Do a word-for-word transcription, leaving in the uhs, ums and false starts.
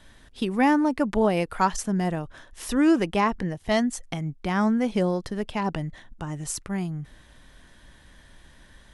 He ran like a boy across the meadow, through the gap in the fence, and down the hill to the cabin by the spring.